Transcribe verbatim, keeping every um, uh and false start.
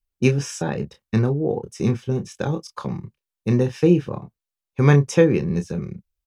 either side in a war to influence the outcome in their favor. Humanitarianism